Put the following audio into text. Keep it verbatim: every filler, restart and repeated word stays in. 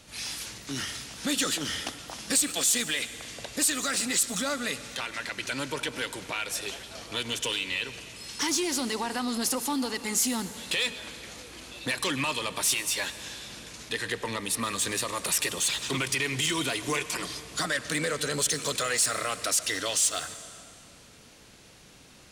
Major, es imposible. Ese lugar es inexpugnable. Calma, capitán, no hay por qué preocuparse. No es nuestro dinero. Allí es donde guardamos nuestro fondo de pensión. ¿Qué? Me ha colmado la paciencia. Deja que ponga mis manos en esa rata asquerosa. Convertiré en viuda y huérfano. Hammer, primero tenemos que encontrar a esa rata asquerosa.